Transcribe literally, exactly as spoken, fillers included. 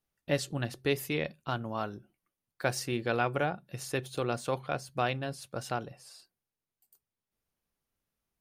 Es una especie anual, casi glabra excepto las hojas vainas basales.